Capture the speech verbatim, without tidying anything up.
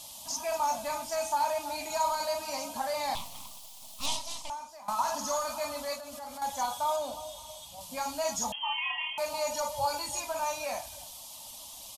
इसके माध्यम से सारे मीडिया वाले भी यहीं खड़े हैं, हाथ जोड़ के निवेदन करना चाहता हूं कि हमने के लिए जो पॉलिसी बनाई है